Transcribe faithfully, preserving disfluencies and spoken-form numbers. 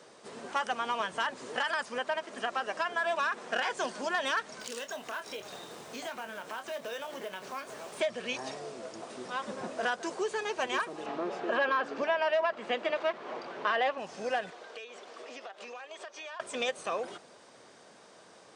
Faza manao an'izany raha nahazo vola tany fitondram-panjakana nareo a raisy ny volany a dia hoe tony basy dia izy ambanana basy hoe dao ianao mody ana France Cédric raha toa kosa nefany a raha nahazo vola nareo a dia izay ny tenako hoe alaivo ny volany dia izy ivadio any satria tsy mety izao